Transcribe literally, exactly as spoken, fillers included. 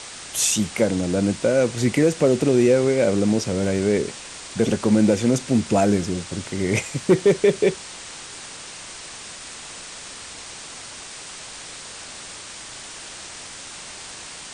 Sí, carnal, la neta, pues si quieres para otro día, güey, hablamos a ver ahí de, de recomendaciones puntuales, güey, porque